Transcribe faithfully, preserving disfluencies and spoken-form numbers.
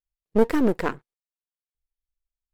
むかむか